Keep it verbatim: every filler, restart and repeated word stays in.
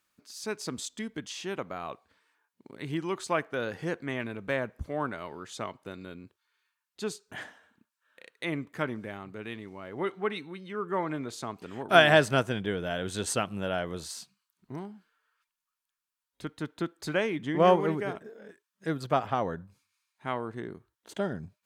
said some stupid shit about he looks like the hitman in a bad porno or something, and just and cut him down. But anyway, what what do you you were going into something? What, uh, it has nothing to do with that. It was just something that I was. Well, t- t- t- today, Junior. Well, what do you got? It was about Howard. Howard who? Stern.